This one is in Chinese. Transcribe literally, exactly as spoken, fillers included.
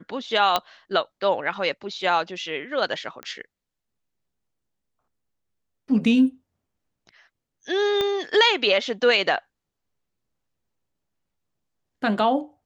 不需要冷冻，然后也不需要就是热的时候吃。布丁。嗯，类别是对的。蛋糕。